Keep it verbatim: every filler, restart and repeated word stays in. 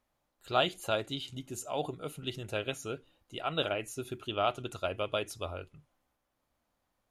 Gleichzeitig liegt es auch im öffentlichen Interesse, die Anreize für private Betreiber beizubehalten.